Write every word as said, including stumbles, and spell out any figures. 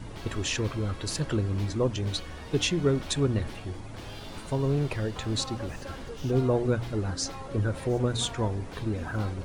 It was shortly after settling in these lodgings that she wrote to a nephew the following characteristic letter, no longer, alas, in her former strong, clear hand.